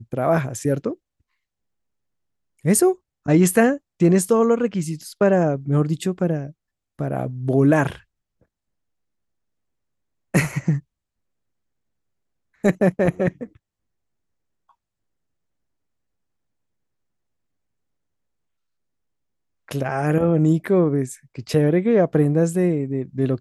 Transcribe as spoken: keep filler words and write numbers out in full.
trabajas, ¿cierto? Eso, ahí está. Tienes todos los requisitos para, mejor dicho, para, para volar. Claro, Nico, pues qué chévere que aprendas de, de, de lo